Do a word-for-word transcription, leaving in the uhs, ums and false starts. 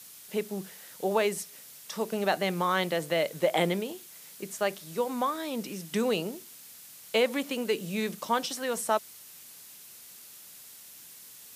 People always talking about their mind as their, the enemy. It's like your mind is doing everything that you've consciously or sub